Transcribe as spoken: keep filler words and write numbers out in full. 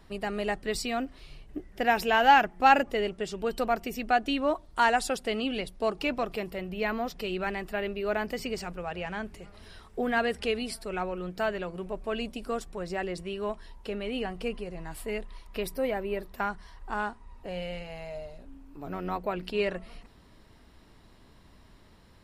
Permítanme la expresión, trasladar parte del presupuesto participativo a las sostenibles. ¿Por qué? Porque entendíamos que iban a entrar en vigor antes y que se aprobarían antes. Una vez que he visto la voluntad de los grupos políticos, pues ya les digo que me digan qué quieren hacer, que estoy abierta a, eh, bueno, no a cualquier